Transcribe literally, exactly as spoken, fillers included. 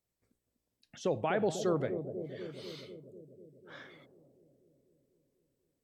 So, Bible survey.